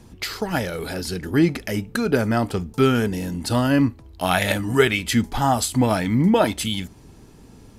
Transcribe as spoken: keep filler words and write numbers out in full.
Triohazard rig a good amount of burn-in time. I am ready to pass my mighty